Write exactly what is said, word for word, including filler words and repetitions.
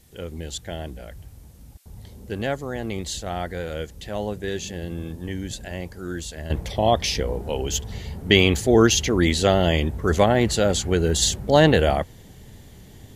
of misconduct. The never-ending saga of television news anchors and talk show hosts being forced to resign provides us with a splendid opportunity